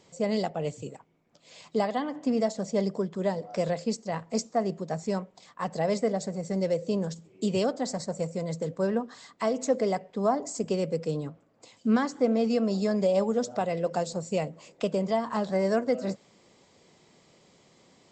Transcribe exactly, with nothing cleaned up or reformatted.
en la Aparecida. La gran actividad social y cultural que registra esta Diputación a través de la Asociación de Vecinos y de otras asociaciones del pueblo ha hecho que el actual se quede pequeño. Más de medio millón de euros para el local social, que tendrá alrededor de tres